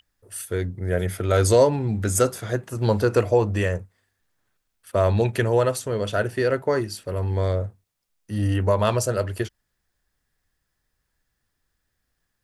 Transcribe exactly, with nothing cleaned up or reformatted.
في يعني في العظام بالذات في حتة منطقة الحوض دي يعني. فممكن هو نفسه ما يبقاش عارف يقرا كويس، فلما يبقى معاه مثلا الابلكيشن.